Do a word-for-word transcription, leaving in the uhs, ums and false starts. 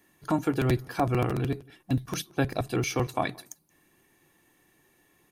Confederate cavalry and pushed back after a short fight.